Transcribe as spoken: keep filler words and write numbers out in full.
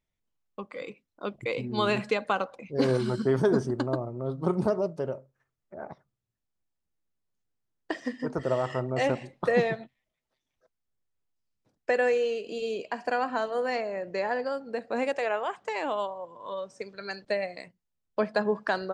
Ok, ok, Y modestia aparte. eh, lo que iba a decir, no, no es por nada, pero ah, cuesta trabajo no hacerlo. Este, pero ¿y, y has trabajado de, de algo después de que te graduaste o, o simplemente o estás buscando